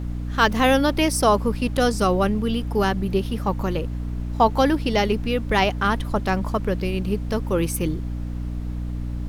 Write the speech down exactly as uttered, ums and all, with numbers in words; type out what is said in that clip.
সাধাৰণতে স্বঘোষিত যৱন বুলি কোৱা বিদেশীসকলে সকলো শিলালিপিৰ প্ৰায় আঠ শতাংশ প্ৰতিনিধিত্ব কৰিছিল।